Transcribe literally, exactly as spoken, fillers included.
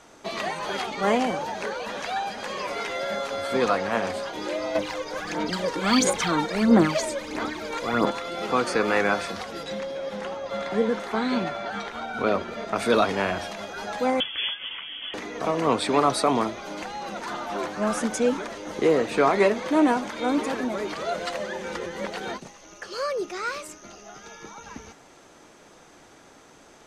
Well. I feel like nice. You look nice, Tom. Real nice. Well, Clark said maybe I should. You look fine. Well, I feel like nice. Where is she? I don't know. She went off somewhere. You want some tea? Yeah, sure. I get it. No, no. We'll only take a minute. Come on, you guys.